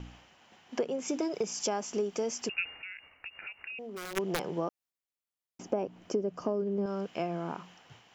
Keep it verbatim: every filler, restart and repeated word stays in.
The incident is just latest to the road network back to the colonial era.